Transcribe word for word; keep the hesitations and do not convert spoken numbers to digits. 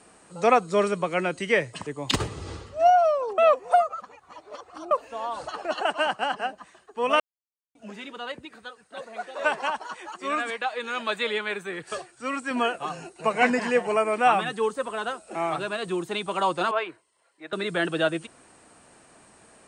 थोड़ा जोर से पकड़ना, ठीक है? देखो पोला मुझे नहीं पता था इतनी खतरनाक भयंकर है। बेटा इन्होंने मजे लिए मेरे से, जोर से पकड़ने के लिए बोला था ना। मैंने जोर से पकड़ा था, अगर मैंने जोर से नहीं पकड़ा होता ना भाई, ये तो मेरी बैंड बजा देती।